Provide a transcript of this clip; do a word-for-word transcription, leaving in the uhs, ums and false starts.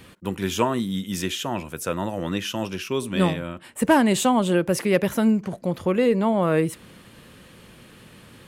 Donc les gens, ils, ils échangent, en fait. C'est un endroit où on échange des choses, mais... Non, euh... c'est pas un échange, parce qu'il y a personne pour contrôler, non. Euh, il...